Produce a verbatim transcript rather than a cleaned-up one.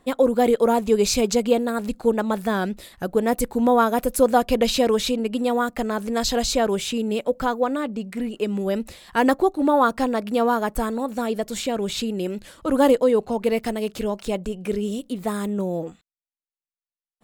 ya urugari urathio gicenjagia na thiku na mathaa kuona ati kuma wa gatatu thaa kenda cia rucini nginya wa kana thinacara cia rucini ukagwa na degree imwe anakuo kuma wa kana nginya wa gatano thaa ithatu cia rucini urugari uyu ukongereka na gikiro kia degree ithano.